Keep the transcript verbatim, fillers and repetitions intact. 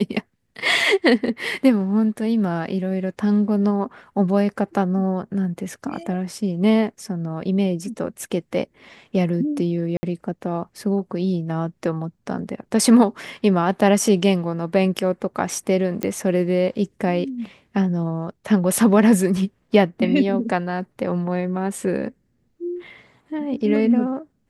いやでも本当今いろいろ単語の覚え方の何ですかね。新しいね、そのイメージとつけてやるっていうやり方すごくいいなって思ったんで、私も今新しい言語の勉強とかしてるんで、それで一回あの単語サボらずにやってみようかなって思います。はい、いろいろ